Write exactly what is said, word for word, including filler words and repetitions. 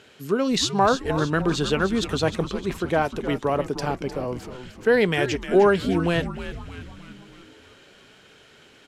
really smart and remembers his interviews, because I completely forgot that we brought up the topic of fairy magic, or he went